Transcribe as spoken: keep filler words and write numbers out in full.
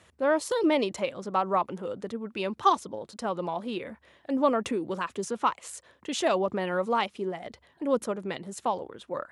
There are so many tales about Robin Hood that it would be impossible to tell them all here, and one or two will have to suffice, to show what manner of life he led, and what sort of men his followers were.